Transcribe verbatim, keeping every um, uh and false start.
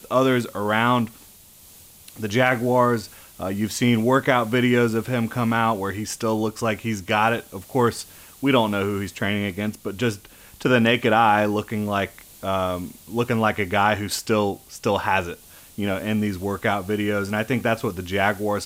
others around the Jaguars. Uh, you've seen workout videos of him come out where he still looks like he's got it. Of course, we don't know who he's training against, but just to the naked eye, looking like um, looking like a guy who still still has it, you know, in these workout videos. And I think that's what the Jaguars